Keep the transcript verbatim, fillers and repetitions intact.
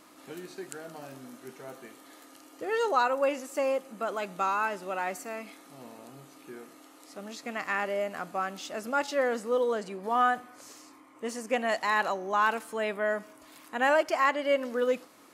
How do you say grandma in Gujarati? There's a lot of ways to say it, but like ba is what I say. Oh, that's cute. So I'm just gonna add in a bunch, as much or as little as you want. This is gonna add a lot of flavor. And I like to add it in really